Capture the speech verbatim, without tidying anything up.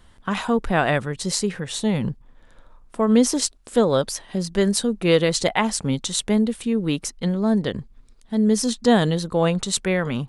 I hope, however, to see her soon, for Missus Phillips has been so good as to ask me to spend a few weeks in London, and Missus Dunn is going to spare me.